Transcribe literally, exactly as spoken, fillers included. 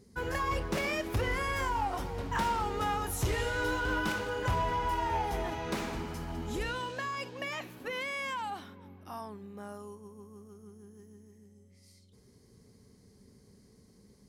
Almost.